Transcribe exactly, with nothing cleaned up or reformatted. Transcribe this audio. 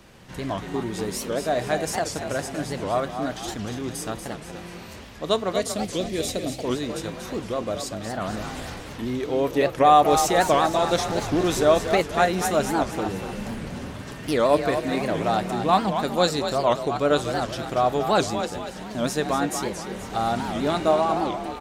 Ima kuruza i svega i hajde sad sad prestane zbavati, inače će me ljudi satrati. O dobro, već sam dobio sedam pozicija, puh, dobar sam jer on je. I ovdje je pravo sjebano, odašmo kuruze, opet pa izlaz napolje. I opet ne igra vrati. Uglavnom kad vozite ovako brzo, znači pravo vozite, nema se bancije. I onda ovamo